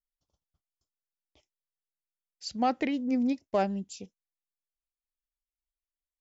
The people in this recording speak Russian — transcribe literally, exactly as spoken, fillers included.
смотреть дневник памяти